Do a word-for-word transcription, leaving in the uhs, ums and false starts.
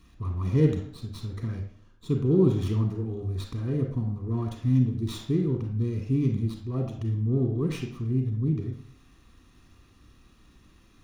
By my head, said Sir Kay. Sir Bors is yonder all this day upon the right hand of this field, and there he and his blood do more worshipfully than we do.